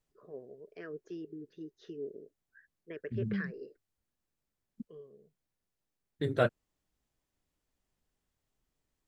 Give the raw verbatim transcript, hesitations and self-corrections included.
ของ แอล จี บี ที คิว ในประเทศไทยอืมซึ่งตอน